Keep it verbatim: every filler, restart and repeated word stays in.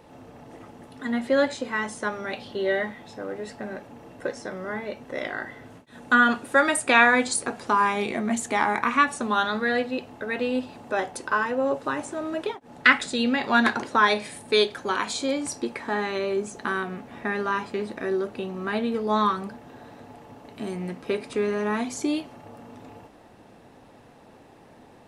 And I feel like she has some right here, so we're just gonna put some right there. Um, for mascara, just apply your mascara. I have some on already, already, but I will apply some again. Actually, you might want to apply fake lashes because um, her lashes are looking mighty long in the picture that I see.